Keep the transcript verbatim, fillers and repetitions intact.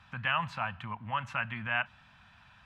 The downside to it, once I do that,